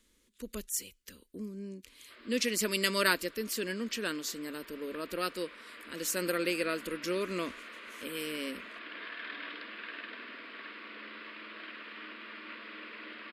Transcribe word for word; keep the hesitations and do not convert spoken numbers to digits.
pupazzetto. Un... Noi ce ne siamo innamorati, attenzione, non ce l'hanno segnalato loro, l'ha trovato Alessandro Allegri l'altro giorno e...